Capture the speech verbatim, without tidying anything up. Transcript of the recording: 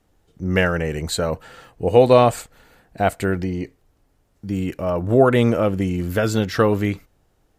marinating. So we'll hold off after the the uh, warding of the Vezina Trophy